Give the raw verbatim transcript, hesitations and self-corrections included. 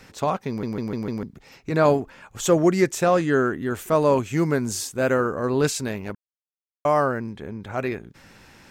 talking with, you know, so what do you tell your, your fellow humans that are, are listening about are and, and how do you...